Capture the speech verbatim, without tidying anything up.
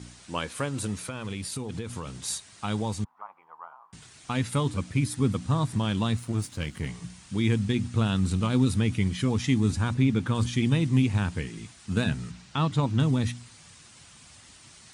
My friends and family saw a difference. I wasn't dragging around. I felt at peace with the path my life was taking. We had big plans and I was making sure she was happy because she made me happy. Then, out of nowhere,